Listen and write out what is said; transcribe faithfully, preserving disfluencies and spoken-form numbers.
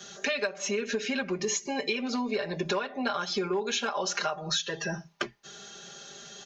Pilgerziel für viele Buddhisten ebenso wie eine bedeutende archäologische Ausgrabungsstätte.